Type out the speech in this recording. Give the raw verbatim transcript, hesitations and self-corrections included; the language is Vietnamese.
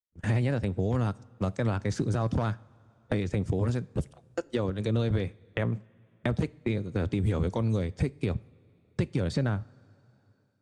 Hay nhất là thành phố là là cái là cái sự giao thoa. Tại thành phố nó sẽ rất nhiều những cái nơi về. Em em thích tìm hiểu về con người, thích kiểu thích kiểu sẽ nào